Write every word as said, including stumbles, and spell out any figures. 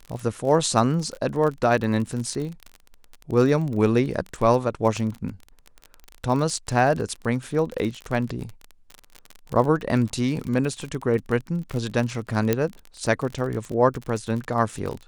Of the four sons, Edward died in infancy, William Willie at twelve at Washington, Thomas Tad at Springfield, age twenty, Robert M T, Minister to Great Britain, presidential candidate, Secretary of War to President Garfield.